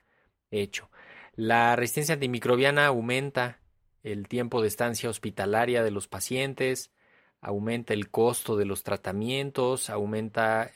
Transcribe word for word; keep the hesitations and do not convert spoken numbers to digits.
Hecho. La resistencia antimicrobiana aumenta el tiempo de estancia hospitalaria de los pacientes, aumenta el costo de los tratamientos, aumenta